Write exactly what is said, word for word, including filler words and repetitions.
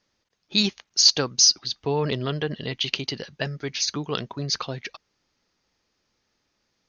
Heath Stubbs was born in London and educated at Bembridge School and Queen's College, Oxford.